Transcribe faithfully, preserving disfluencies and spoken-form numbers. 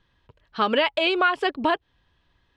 हमरा एहि मासक भत्